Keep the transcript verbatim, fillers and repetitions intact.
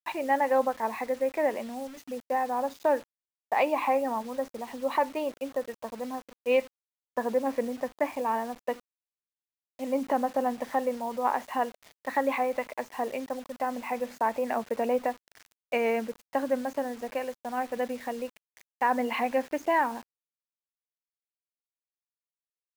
إن أنا أجاوبك على حاجة زي كده، لإن هو مش بيساعد على الشر، فأي حاجة معمولة سلاح ذو حدين، أنت تستخدمها في الخير، تستخدمها في إن أنت تسهل على نفسك، إن أنت مثلًا تخلّي الموضوع أسهل، تخلّي حياتك أسهل، أنت ممكن تعمل حاجة في ساعتين أو في تلاتة آآ بتستخدم مثلًا الذكاء الاصطناعي فده بيخلّيك تعمل حاجة في ساعة.